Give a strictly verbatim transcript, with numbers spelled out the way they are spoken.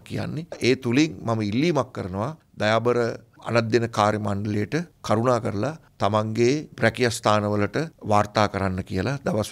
කියන්නේ. ඒ තුලින් මම ඉල්ලීමක් කරනවා දයාබර අනධ්‍යයන කාර්ය මණ්ඩලයට කරුණා කරලා තමන්ගේ රැකියා ස්ථානවලට වාර්තා කරන්න කියලා දවස්